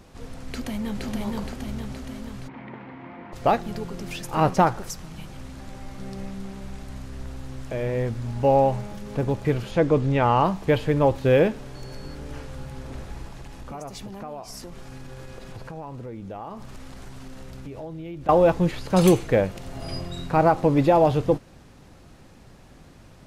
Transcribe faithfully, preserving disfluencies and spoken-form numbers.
Tutaj nam, tutaj nam, tutaj nam, tutaj nam. Tak? Niedługo to wszystko. A, tak. Yy, bo tego pierwszego dnia, pierwszej nocy Kara spotkała, spotkała androida i on jej dał jakąś wskazówkę. Kara powiedziała, że to